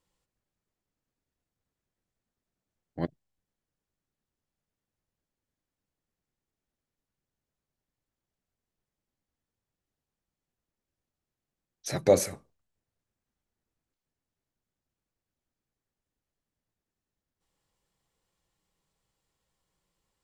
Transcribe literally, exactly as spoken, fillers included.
Ouais. Sympa ça.